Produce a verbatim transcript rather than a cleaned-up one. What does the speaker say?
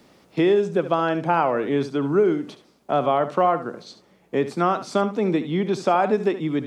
His divine power is the root of our progress. It's not something that you decided that you would